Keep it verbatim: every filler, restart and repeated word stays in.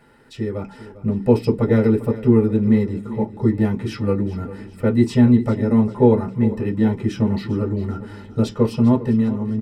Diceva, non posso pagare le fatture del medico coi bianchi sulla luna, fra dieci anni pagherò ancora mentre i bianchi sono sulla luna. La scorsa notte mi hanno